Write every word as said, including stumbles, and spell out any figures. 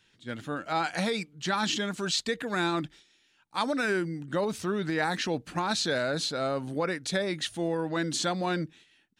Jennifer. Uh, hey, Josh, Jennifer, stick around. I want to go through the actual process of what it takes for when someone